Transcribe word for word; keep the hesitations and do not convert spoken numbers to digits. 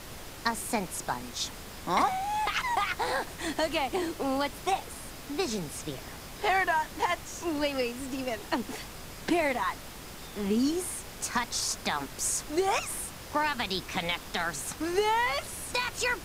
A scent sponge. Huh? Okay, what's this? Vision sphere. Peridot, that's... Wait, wait, Steven. Peridot. These? Touch stumps. This? Gravity connectors. This? That's your